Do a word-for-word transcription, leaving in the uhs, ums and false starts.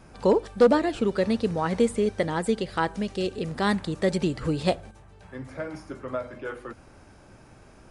को दोबारा शुरू करने के मुआहदे से तनाज़े के खात्मे के इम्कान की तजदीद हुई है।